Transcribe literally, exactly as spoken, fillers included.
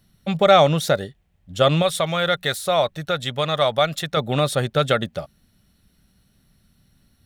ପରମ୍ପରା ଅନୁସାରେ, ଜନ୍ମ ସମୟର କେଶ ଅତୀତ ଜୀବନର ଅବାଞ୍ଛିତ ଗୁଣ ସହିତ ଜଡ଼ିତ ।